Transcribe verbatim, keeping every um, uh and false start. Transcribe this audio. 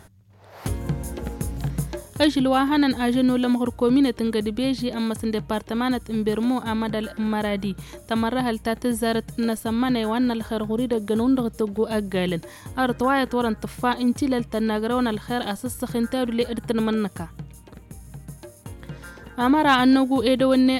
ajilwa hanan ajeno lamghur komine tengadi beji amma sin departamanat imbermo amadal maradi tamarra hal tatzarat nasamana wan al khair ghurida ganunda tugu agalan artwayat waran tfa inti lal tanagrawna al khair asas khintaadu li irtan manaka amara annagu eedawne